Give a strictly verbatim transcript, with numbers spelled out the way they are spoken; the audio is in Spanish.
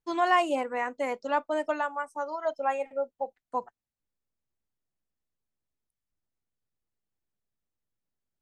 tú no la hierves antes de, tú la pones con la masa dura, o tú la hierves poco, poco.